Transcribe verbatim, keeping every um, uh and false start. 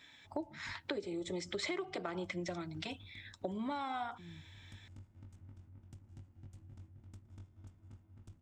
또 이제 요즘에 또 새롭게 많이 등장하는 게 엄마 음.